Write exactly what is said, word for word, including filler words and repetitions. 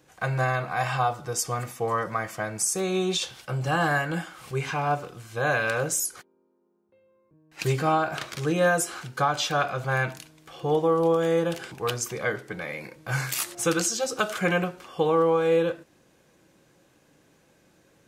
And then I have this one for my friend Sage. And then we have this. We got Leah's Gotcha Event Polaroid. Where's the opening? So this is just a printed Polaroid.